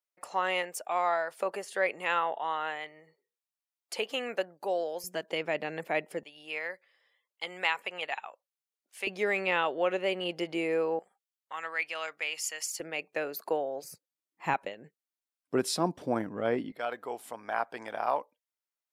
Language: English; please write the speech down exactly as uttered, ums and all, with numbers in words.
clients are focused right now on taking the goals that they've identified for the year and mapping it out, figuring out what do they need to do on a regular basis to make those goals happen. But at some point, right, you got to go from mapping it out